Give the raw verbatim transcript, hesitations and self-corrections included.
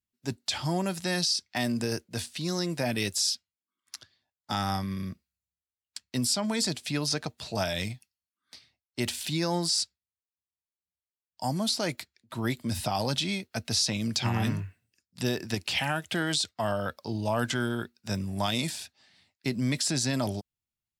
the tone of this and the the feeling that it's, um, in some ways it feels like a play. It feels almost like Greek mythology at the same time. Mm. The the characters are larger than life. It mixes in a